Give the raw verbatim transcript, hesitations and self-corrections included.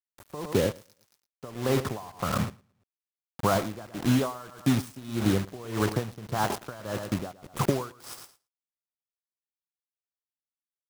focus, the Lake Law Firm, right? You got the E R T C, the Employee Retention Tax Credits, you got the torts,